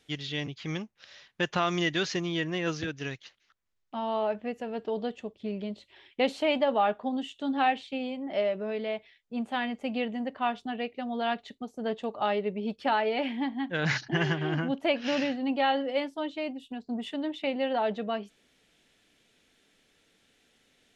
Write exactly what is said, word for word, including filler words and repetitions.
gireceğini kimin ve tahmin ediyor senin yerine yazıyor direkt. Aa, evet evet, o da çok ilginç. Ya şey de var, konuştuğun her şeyin e, böyle internete girdiğinde karşına reklam olarak çıkması da çok ayrı bir hikaye. Bu teknolojinin gel en son şey düşünüyorsun. Düşündüğüm şeyleri de acaba